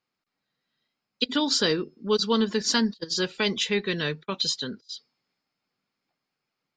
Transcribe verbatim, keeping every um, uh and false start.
It also was one of the centres of French Huguenot Protestants.